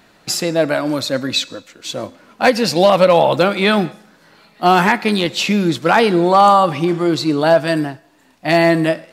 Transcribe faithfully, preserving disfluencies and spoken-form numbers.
I say that about almost every scripture. So I just love it all, don't you? Uh, how can you choose? But I love Hebrews eleven. And